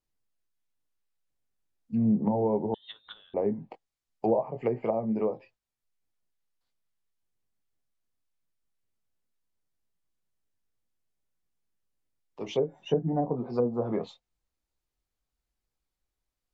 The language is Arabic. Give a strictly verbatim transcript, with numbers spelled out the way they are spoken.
مم، هو هو لعيب. هو احرف لعيب في العالم دلوقتي. طب شايف شايف مين هياخد الحذاء الذهبي اصلا؟